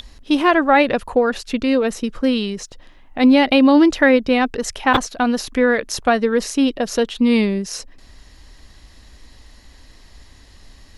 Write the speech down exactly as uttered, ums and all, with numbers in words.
He had a right, of course, to do as he pleased, and yet a momentary damp is cast on the spirits by the receipt of such news.